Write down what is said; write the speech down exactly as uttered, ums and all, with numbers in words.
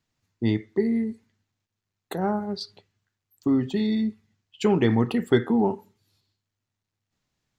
Épée, casque, fusil sont des motifs fréquents.